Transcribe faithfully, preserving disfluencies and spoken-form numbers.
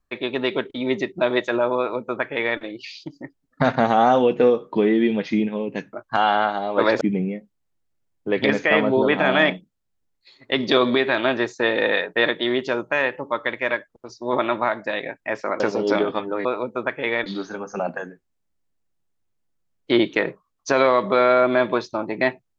क्योंकि देखो टीवी जितना भी चला वो वो तो थकेगा नहीं। हाँ वो तो कोई भी मशीन हो थक हाँ हाँ हाँ, तो बचती वैसे नहीं है। लेकिन इसका इसका एक वो मतलब भी था ना, हाँ। एक, एक जोक भी था ना, जिससे तेरा टीवी चलता है तो पकड़ के रख, उस वो वरना भाग जाएगा, ऐसा वाला अच्छा ये सोचो। जोक हम लोग वो, वो तो थकेगा एक नहीं। दूसरे को सुनाते थे। ठीक है, चलो अब अ, मैं पूछता हूँ, ठीक है।